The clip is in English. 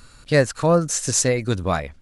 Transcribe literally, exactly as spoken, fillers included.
He had called to say goodbye.